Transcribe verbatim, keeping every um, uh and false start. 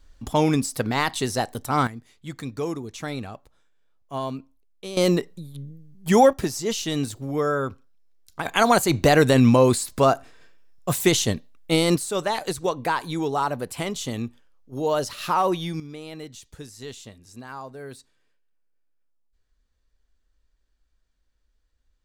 opponents to matches at the time, you can go to a train up. Um, and your positions were, I don't want to say better than most, but efficient. And so that is what got you a lot of attention, was how you manage positions. Now there's